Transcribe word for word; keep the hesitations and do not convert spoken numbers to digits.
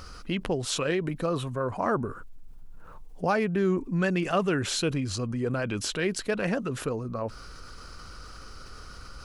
people say because of her harbor. Why do many other cities of the United States get ahead of Philadelphia?